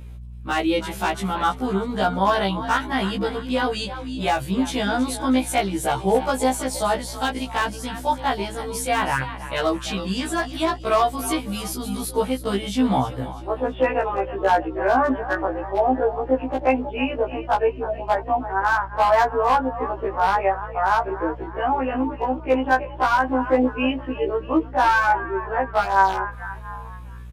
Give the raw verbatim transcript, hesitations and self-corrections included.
Maria de Fátima Mapurunga mora em Parnaíba, no Piauí, e há vinte anos comercializa roupas e acessórios fabricados em Fortaleza, no Ceará. Ela utiliza e aprova os serviços dos corretores de moda. Você chega numa cidade grande para fazer compras, você fica perdida, sem saber que você vai comprar, qual é as lojas que você vai, as fábricas. Então, ele é muito bom porque ele já faz um serviço de nos buscar, nos levar.